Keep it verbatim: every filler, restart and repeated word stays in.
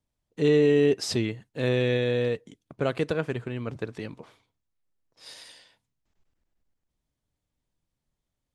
Eh, sí, eh, y- pero ¿a qué te refieres con invertir tiempo?